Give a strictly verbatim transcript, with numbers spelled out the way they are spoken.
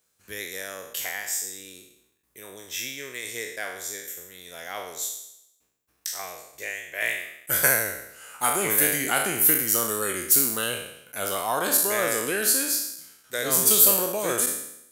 Big L, Cassidy. You know, when G Unit hit, that was it for me. Like I was, I was gang bang. I think fifty. I think fifty's underrated too, man. As an artist, bro, man. As a lyricist, that listen to some of the bars.